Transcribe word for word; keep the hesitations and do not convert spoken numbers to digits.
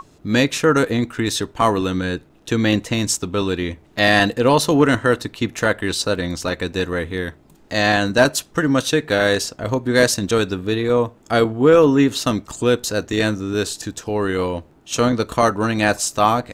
Make sure to increase your power limit to maintain stability. And it also wouldn't hurt to keep track of your settings like I did right here. And that's pretty much it, guys. I hope you guys enjoyed the video. I will leave some clips at the end of this tutorial showing the card running at stock